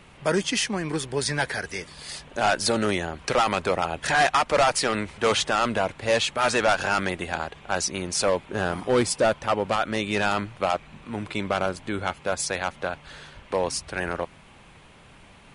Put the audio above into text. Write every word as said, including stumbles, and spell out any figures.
برای چی شما امروز بازی نکردید؟ زانویم تراما دارد. خیلی اپراسیون داشتم در پیش، بعضی وقت غم می‌دهد از این. سو اویستا تبابت میگیرم و ممکن بعد از دو هفته سه هفته باز ترین رو